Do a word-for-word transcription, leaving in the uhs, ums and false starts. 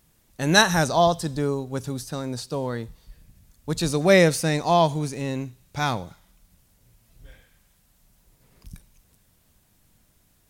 And that has all to do with who's telling the story, which is a way of saying all who's in power.